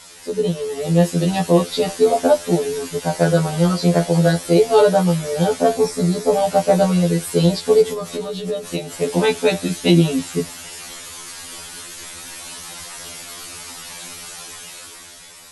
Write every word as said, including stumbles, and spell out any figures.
sobrinha, né? Minha sobrinha falou que tinha fila para tudo, né? No café da manhã ela tinha que acordar às seis horas da manhã para conseguir tomar um café da manhã decente, porque tinha uma fila gigantesca. Como é que foi a tua experiência?